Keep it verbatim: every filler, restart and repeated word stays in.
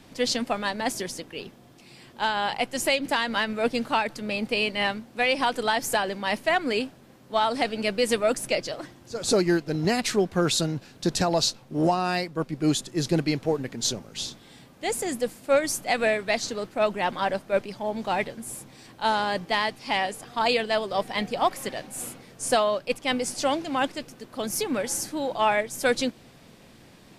nutrition for my master's degree. Uh, at the same time, I'm working hard to maintain a very healthy lifestyle in my family while having a busy work schedule. So, so you're the natural person to tell us why Burpee Boost is going to be important to consumers. This is the first ever vegetable program out of Burpee Home Gardens uh, that has higher level of antioxidants. So it can be strongly marketed to the consumers who are searching